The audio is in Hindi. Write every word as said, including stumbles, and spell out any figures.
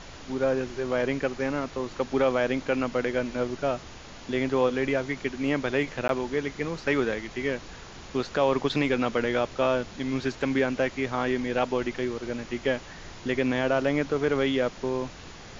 पूरा जैसे वायरिंग करते हैं ना, तो उसका पूरा वायरिंग करना पड़ेगा नर्व का। लेकिन जो ऑलरेडी आपकी किडनी है भले ही ख़राब हो गई, लेकिन वो सही हो जाएगी, ठीक है। तो उसका और कुछ नहीं करना पड़ेगा। आपका इम्यून सिस्टम भी जानता है कि हाँ ये मेरा बॉडी का ही ऑर्गन है, ठीक है। लेकिन नया डालेंगे तो फिर वही आपको